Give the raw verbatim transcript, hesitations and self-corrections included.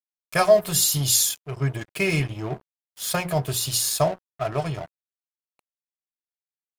quarante-six rue de Quai Elio, cinquante-six, cent à Lorient